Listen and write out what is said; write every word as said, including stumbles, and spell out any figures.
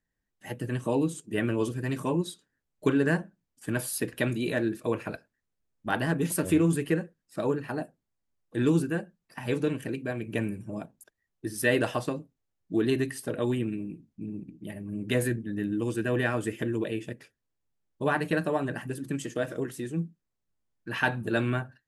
في حته تاني خالص، بيعمل وظيفه تاني خالص. كل ده في نفس الكام دقيقه اللي في اول حلقه. بعدها بيحصل فيه لغز كده في اول الحلقه. اللغز ده هيفضل مخليك بقى متجنن. هو ازاي ده حصل؟ وليه ديكستر قوي م- م- يعني منجذب للغز ده، وليه عاوز يحله باي شكل؟ وبعد كده طبعا الاحداث بتمشي شويه في اول سيزون، لحد لما